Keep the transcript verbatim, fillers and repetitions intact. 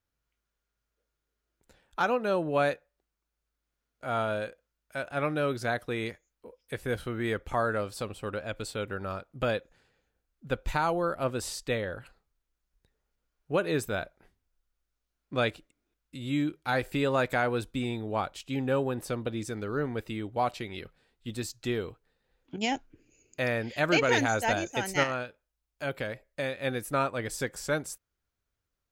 I don't know what. Uh, I don't know exactly if this would be a part of some sort of episode or not, but the power of a stare. What is that? Like, you, I feel like I was being watched. You know when somebody's in the room with you watching you. You just do. Yep. And everybody has that. It's that. not, okay. And, and it's not like a sixth sense.